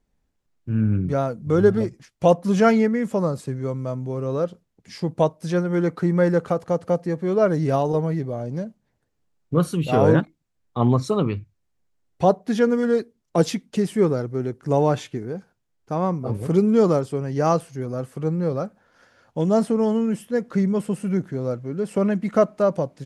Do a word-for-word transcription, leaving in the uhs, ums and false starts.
Hmm. Ya böyle bir patlıcan yemeği falan seviyorum ben bu aralar. Şu patlıcanı böyle kıymayla kat kat kat yapıyorlar ya, yağlama gibi aynı. Nasıl bir şey Ya o o ya? Anlatsana bir. patlıcanı böyle açık kesiyorlar böyle lavaş gibi. Tamam mı? Tamam. Fırınlıyorlar, sonra yağ sürüyorlar, fırınlıyorlar. Ondan sonra onun üstüne kıyma sosu döküyorlar böyle. Sonra bir kat daha patlıcan